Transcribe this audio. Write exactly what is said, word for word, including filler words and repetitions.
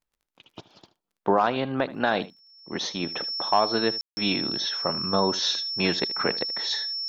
"Brian McKnight" received positive reviews from most music critics.